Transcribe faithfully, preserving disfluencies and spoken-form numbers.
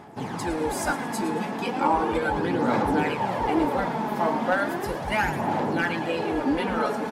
to to get all your minerals, right? And if from birth to death, not engaging with minerals,